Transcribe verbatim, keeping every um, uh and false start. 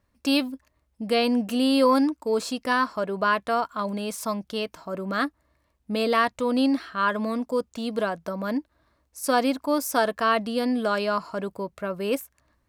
active ganglion कोशिकाहरूबाट आउने सङ्केतहरूमा melatonin हार्मोनको तीव्र दमन, शरीरको सर्काडियन लयहरूको प्रवेश